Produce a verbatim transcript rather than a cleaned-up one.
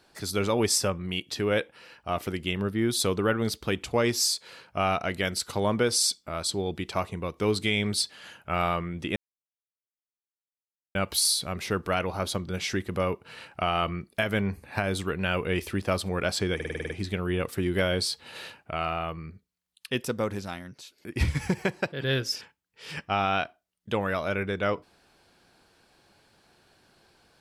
because there's always some meat to it uh, for the game reviews. So the Red Wings played twice uh, against Columbus, uh, so we'll be talking about those games. Um, the ups, I'm sure Brad will have something to shriek about. Um, Evan has written out a three thousand word essay that he's going to read out for you guys. Um, it's about his irons. It is. Uh, don't worry, I'll edit it out.